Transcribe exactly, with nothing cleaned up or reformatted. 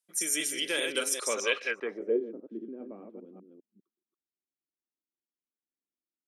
sie sich wieder in das Korsett der gesellschaftlichen Erwartungen.